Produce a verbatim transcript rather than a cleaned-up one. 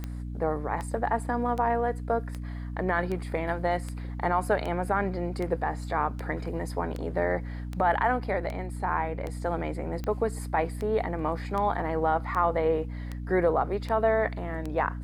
the rest of S M La Violet's books. I'm not a huge fan of this, and also Amazon didn't do the best job printing this one either, but I don't care. The inside is still amazing. This book was spicy and emotional, and I love how they grew to love each other, and yeah,